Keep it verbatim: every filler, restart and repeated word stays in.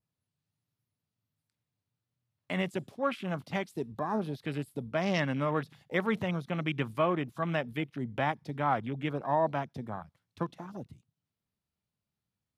And it's a portion of text that bothers us because it's the ban. In other words, everything was going to be devoted from that victory back to God. You'll give it all back to God. Totality.